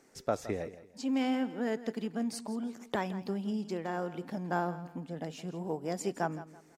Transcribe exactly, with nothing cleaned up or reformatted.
ਇਸ ਪਾਸੇ ਆਏ? ਜੀ ਮੈਂ ਤਕਰੀਬਨ ਸਕੂਲ ਟਾਈਮ ਤੋਂ ਹੀ ਜਿਹੜਾ ਉਹ ਲਿਖਣ ਦਾ ਜਿਹੜਾ ਸ਼ੁਰੂ ਹੋ ਗਿਆ ਸੀ ਕੰਮ,